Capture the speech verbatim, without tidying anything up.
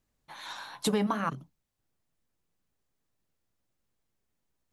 就被骂了。